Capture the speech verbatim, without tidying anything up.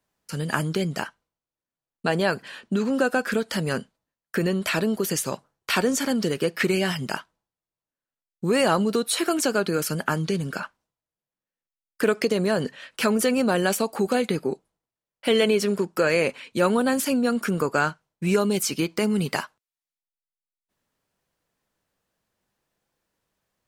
서는 안 된다. 만약 누군가가 그렇다면 그는 다른 곳에서 다른 사람들에게 그래야 한다. 왜 아무도 최강자가 되어서는 안 되는가? 그렇게 되면 경쟁이 말라서 고갈되고 헬레니즘 국가의 영원한 생명 근거가 위험해지기 때문이다.